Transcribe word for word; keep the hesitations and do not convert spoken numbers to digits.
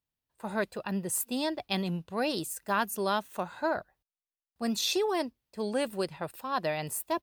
for her to understand and embrace God's love for her. When she went to live with her father and stepmother,